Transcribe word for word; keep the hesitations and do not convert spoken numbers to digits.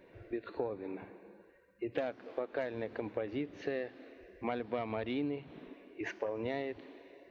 Бетховена. Итак, вокальная композиция «Мольба Марины» исполняет